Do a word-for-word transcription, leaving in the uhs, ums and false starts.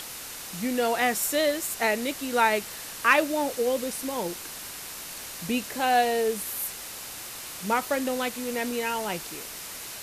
you know, as sis, at Nikki, like, I want all the smoke because my friend don't like you and that means I don't like you.